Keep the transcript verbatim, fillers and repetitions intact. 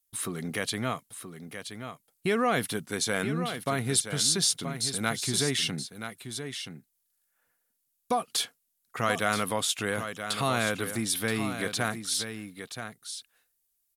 in getting up, in getting up. He arrived at this end by his persistence in accusation. in accusation. But, cried but, Anne of Austria, tired of these vague attacks, vague attacks,